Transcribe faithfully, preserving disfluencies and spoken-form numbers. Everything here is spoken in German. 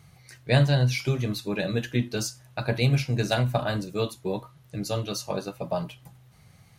Während seines Studiums wurde er Mitglied des "Akademischen Gesangvereins Würzburg" im Sondershäuser-Verband.